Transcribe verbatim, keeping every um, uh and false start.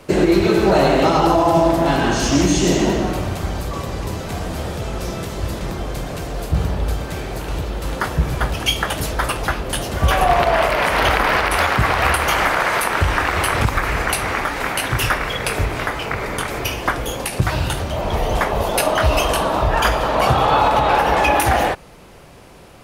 Big play, 大包按实线。